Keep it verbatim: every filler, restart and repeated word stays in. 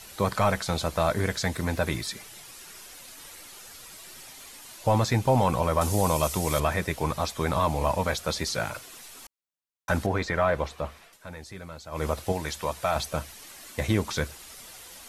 tuhatkahdeksansataayhdeksänkymmentäviisi. Huomasin pomon olevan huonolla tuulella heti kun astuin aamulla ovesta sisään. Hän puhisi raivosta, hänen silmänsä olivat pullistua päästä, ja hiukset,